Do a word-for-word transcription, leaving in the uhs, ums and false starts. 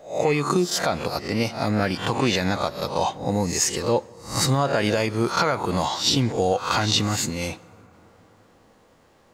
こういう空気感とかってね、あんまり得意じゃなかったと思うんですけど、そのあたりだいぶ科学の進歩を感じますね。